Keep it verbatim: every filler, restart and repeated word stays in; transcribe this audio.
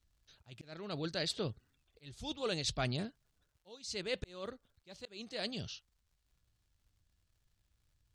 Hay que darle una vuelta a esto. El fútbol en España hoy se ve peor que hace veinte años.